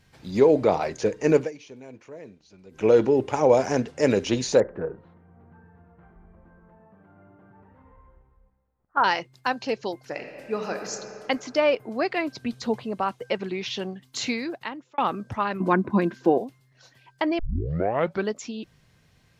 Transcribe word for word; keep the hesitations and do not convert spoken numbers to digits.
your guide to innovation and trends in the global power and energy sectors. Hi, I'm Claire Falkveld, your host, and today we're going to be talking about the evolution to and from Prime one point four and the ability